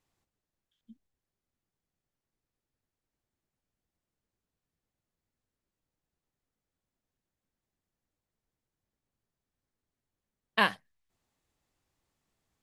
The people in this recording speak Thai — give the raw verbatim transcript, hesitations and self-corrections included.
อ่ะ